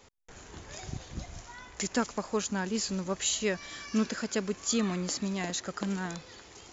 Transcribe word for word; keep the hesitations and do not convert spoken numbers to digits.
ты так похож на алису ну вообще ну ты хотя бы тему не сменяешь как она